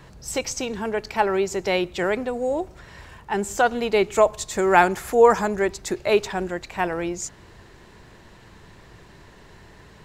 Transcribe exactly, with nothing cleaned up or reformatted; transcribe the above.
sixteen hundred calories a day during the war, and suddenly they dropped to around four hundred to eight hundred calories.